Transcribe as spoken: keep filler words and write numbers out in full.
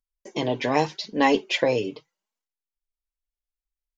in a draft night trade.